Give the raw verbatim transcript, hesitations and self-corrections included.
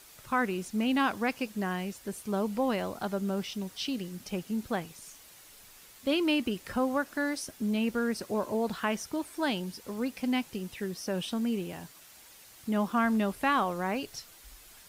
parties may not recognize the slow boil of emotional cheating taking place. They may be coworkers, neighbors, or old high school flames reconnecting through social media. No harm, no foul, right?